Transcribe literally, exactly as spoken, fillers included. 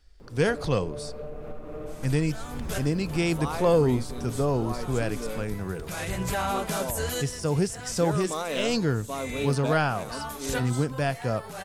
their clothes. And then he and then he gave the clothes to those who had explained the riddle. His, so his so his anger was aroused, and he went back up